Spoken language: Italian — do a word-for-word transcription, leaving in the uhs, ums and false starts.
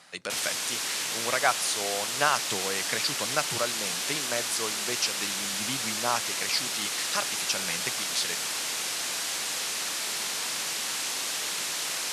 dei perfetti, un ragazzo nato e cresciuto naturalmente in mezzo invece degli individui nati e cresciuti artificialmente, quindi se le